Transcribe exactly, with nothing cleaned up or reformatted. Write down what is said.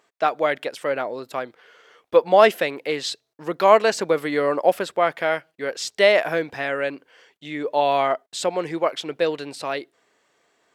that word gets thrown out all the time. But my thing is, regardless of whether you're an office worker, you're a stay-at-home parent, you are someone who works on a building site,